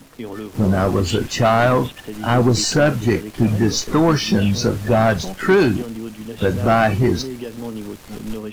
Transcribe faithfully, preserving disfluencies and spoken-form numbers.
When I was a child, I was subject to distortions of God's truth, but by His